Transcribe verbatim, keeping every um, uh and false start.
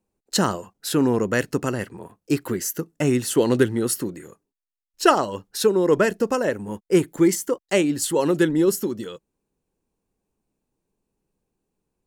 Ciao, sono Roberto Palermo e questo è il suono del mio studio. Ciao, sono Roberto Palermo e questo è il suono del mio studio.